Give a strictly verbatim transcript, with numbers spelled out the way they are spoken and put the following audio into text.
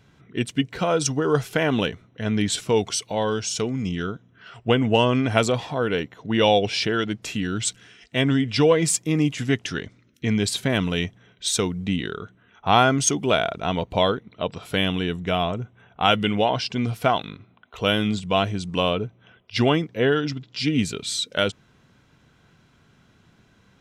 It's because we're a family, and these folks are so near. When one has a heartache, we all share the tears, and rejoice in each victory, in this family so dear. I'm so glad I'm a part of the family of God. I've been washed in the fountain, cleansed by his blood, joint heirs with Jesus as